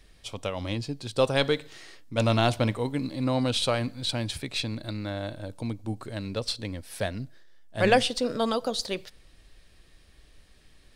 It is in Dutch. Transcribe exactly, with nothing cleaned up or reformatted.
wat daar omheen zit. Dus dat heb ik. Ben, daarnaast ben ik ook een enorme science, science fiction en uh, comic book en dat soort dingen fan. En maar las je toen dan ook al strip?